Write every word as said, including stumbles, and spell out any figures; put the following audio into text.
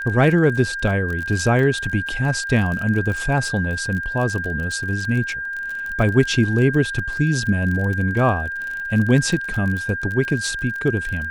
The writer of this diary desires to be cast down under the facilness and plausibleness of his nature, by which he labors to please men more than God, and whence it comes that the wicked speak good of him,